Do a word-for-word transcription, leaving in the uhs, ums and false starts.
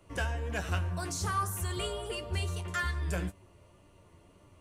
deine Hand und schaust so lieb mich an. Dann